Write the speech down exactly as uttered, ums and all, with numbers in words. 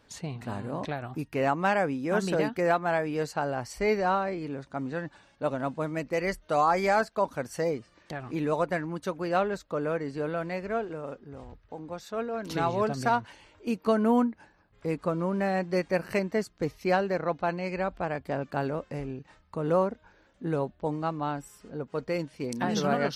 Sí, claro, claro. Y queda maravilloso, ah, y queda maravillosa la seda y los camisones. Lo que no puedes meter es toallas con jerseys. Claro. Y luego tener mucho cuidado los colores. Yo lo negro lo, lo pongo solo en sí, una bolsa y con un eh, con un eh, detergente especial de ropa negra para que al calor, el color lo ponga más, lo potencie. ¿No? Ah, eso no lo